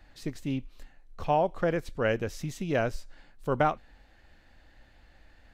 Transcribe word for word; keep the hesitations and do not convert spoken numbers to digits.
sixty call credit spread, a C C S, for about